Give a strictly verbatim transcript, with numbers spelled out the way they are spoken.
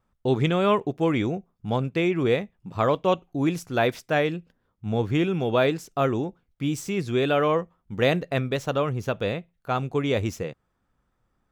অভিনয়ৰ উপৰিও মণ্টেইৰোৱে ভাৰতত উইলছ লাইফষ্টাইল, মভিল মোবাইলছ আৰু পি চি জুৱেলাৰৰ ব্ৰেণ্ড এম্বেচাডৰ হিচাপে কাম কৰি আহিছে।